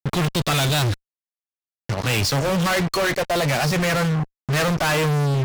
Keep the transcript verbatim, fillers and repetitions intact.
hardcore to talaga. Okay, so kung hardcore ka talaga, kasi meron meron tayong